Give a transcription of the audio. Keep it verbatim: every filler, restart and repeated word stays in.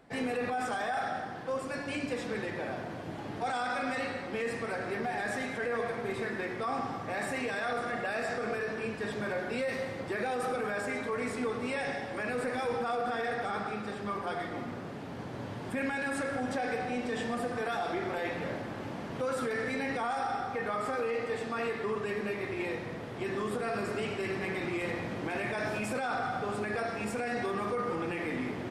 मेरे पास आया तो उसने तीन चश्मे लेकर आया और आकर मेरी मेज पर रख दिए। मैं ऐसे ही खड़े होकर पेशेंट देखता हूँ, ऐसे ही आया, उसने डायस पर मेरे तीन चश्मे रख दिए। जगह उस पर वैसे ही थोड़ी सी होती है। मैंने उसे कहा उठा उठा यार, कहाँ तीन चश्मे उठा के दूँ। फिर मैंने उससे पूछा कि तीन चश्मों से तेरा अभिप्राय क्या है। तो उस व्यक्ति ने कहा कि डॉक्टर साहब एक चश्मा ये दूर देखने के लिए, ये दूसरा नज़दीक देखने के लिए। मैंने कहा तीसरा, तो उसने कहा तीसरा इन दोनों को ढूंढने के लिए।